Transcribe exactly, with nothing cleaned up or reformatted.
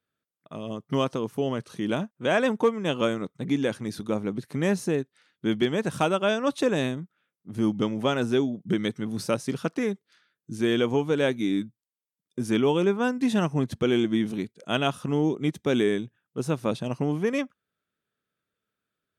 תנועת הרפורמה התחילה, והיה להם כל מיני רעיונות, נגיד להכניס עוגב לבית כנסת, ובאמת אחד הרעיונות שלהם, ובמובן הזה הוא באמת מבוסס הלכתית, זה לבוא ולהגיד, זה לא רלוונטי שאנחנו נתפלל בעברית, אנחנו נתפלל בשפה שאנחנו מבינים.